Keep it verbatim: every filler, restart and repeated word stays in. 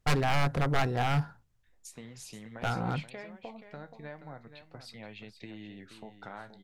trabalhar, trabalhar. Sim, sim, mas eu Tá. acho que é importante, né, mano? Tipo assim, a gente focar